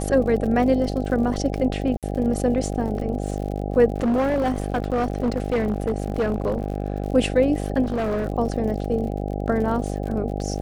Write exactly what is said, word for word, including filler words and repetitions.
gets over the many little dramatic intrigues and misunderstandings, with the more or less at will interferences of the uncle, which raise and lower alternately Bernard's hopes.